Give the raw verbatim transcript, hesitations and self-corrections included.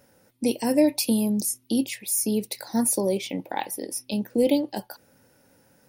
The other teams each received consolation prizes, including a